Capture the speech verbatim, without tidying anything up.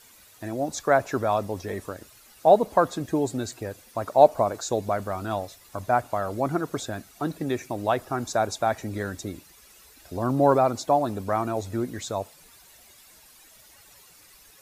and it won't scratch your valuable J-frame. All the parts and tools in this kit, like all products sold by Brownells, are backed by our one hundred percent unconditional lifetime satisfaction guarantee. To learn more about installing the Brownells do-it-yourself